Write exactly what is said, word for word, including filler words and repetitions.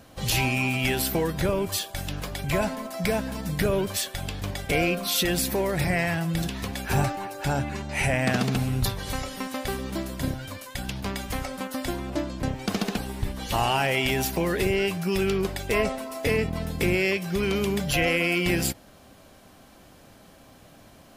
G is for goat, g, g, goat. H is for hand, h, h, hand. I is for igloo, I, I, igloo. J is